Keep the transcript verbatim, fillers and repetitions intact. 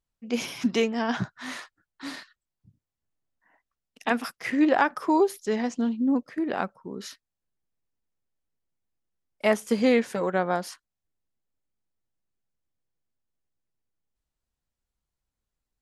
die Dinger. Einfach Kühlakkus? Die heißen noch nicht nur Kühlakkus. Erste Hilfe oder was?